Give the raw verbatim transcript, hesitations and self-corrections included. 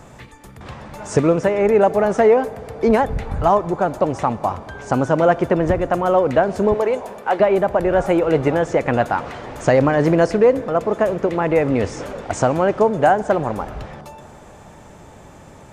Sebelum saya akhiri laporan saya, ingat, laut bukan tong sampah. Sama-samalah kita menjaga taman laut dan sumber marin agar ia dapat dirasai oleh generasi akan datang. Saya Man Azmi Nasruddin melaporkan untuk MyDayF News. Assalamualaikum dan salam hormat.